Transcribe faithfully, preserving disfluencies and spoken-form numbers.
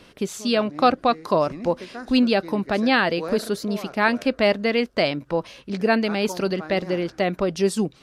che sia un corpo a corpo, quindi accompagnare, questo significa anche perdere il tempo. Il grande maestro del perdere il tempo è Gesù.